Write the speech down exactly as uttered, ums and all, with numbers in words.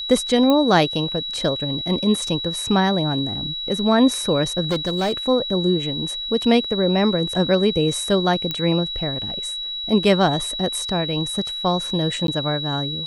This general liking for children and instinct of smiling on them is one source of the delightful illusions which make the remembrance of early days so like a dream of paradise, and give us, at starting, such false notions of our value.